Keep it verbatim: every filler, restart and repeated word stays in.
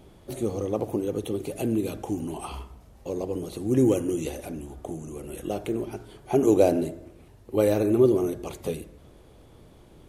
kii hore laba kun iyo laba iyo toban amniga ku noo ah oo laba nooc wali waa noo yahay amnigu ku wali waa noo yahay laakiin waxaan waxaan ogaanay way aragnimadu aan bartay